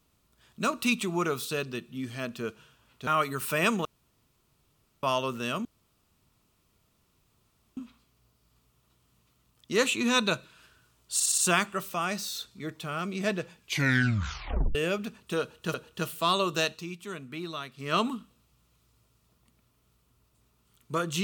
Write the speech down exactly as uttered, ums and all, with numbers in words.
No teacher would have said that you had to, to allow your family to follow them. Yes, you had to sacrifice your time. You had to change lived to, to, to follow that teacher and be like him. But